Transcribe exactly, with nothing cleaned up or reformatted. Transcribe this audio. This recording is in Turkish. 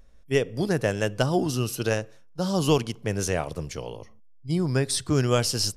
ve bu nedenle daha uzun süre, daha zor gitmenize yardımcı olur. New Mexico Üniversitesi